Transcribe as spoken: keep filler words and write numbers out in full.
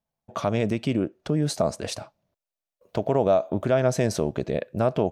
加盟できるというスタンスでした。ところがウクライナ戦争を受けて ナトー